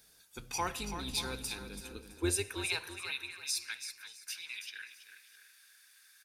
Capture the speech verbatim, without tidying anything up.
The parking meter attendant looked quizzically at the grinning, respectable teenager.